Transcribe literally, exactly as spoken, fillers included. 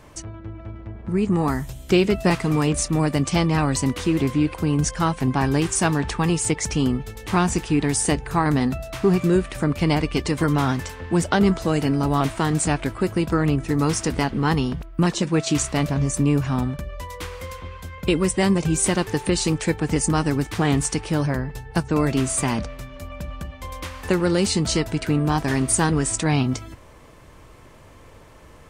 Read more. David Beckham waits more than ten hours in queue to view Queen's coffin by late summer twenty sixteen. Prosecutors said Carmen, who had moved from Connecticut to Vermont, was unemployed and low on funds after quickly burning through most of that money, much of which he spent on his new home. It was then that he set up the fishing trip with his mother with plans to kill her, authorities said. The relationship between mother and son was strained.